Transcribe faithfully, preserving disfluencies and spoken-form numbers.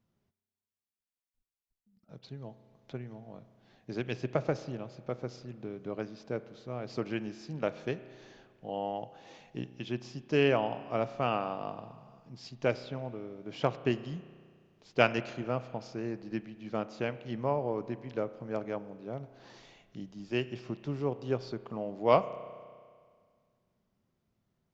Absolument, absolument, ouais. Et c'est- Mais c'est pas facile, hein, c'est pas facile de, de résister à tout ça. Et Solzhenitsyn l'a fait. En- et et j'ai cité en- à la fin un- une citation de, de Charles Péguy. C'était un écrivain français du début du vingtième, qui est mort au début de la Première Guerre mondiale. Il disait, il faut toujours dire ce que l'on voit,